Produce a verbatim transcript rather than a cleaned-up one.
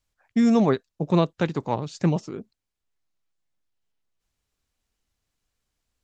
いうのも行ったりとかしてます？